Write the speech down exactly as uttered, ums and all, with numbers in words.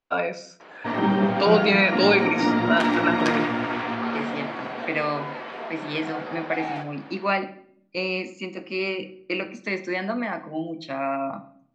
Ah, es todo tiene todo es gris, nada nada es negro. Es cierto, pero, pues sí, eso me parece muy igual, eh, siento que, eh, lo que estoy estudiando me da como mucha